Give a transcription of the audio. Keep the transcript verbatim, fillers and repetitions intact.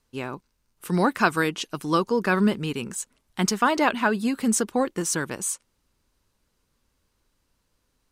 For more coverage of local government meetings and to find out how you can support this service.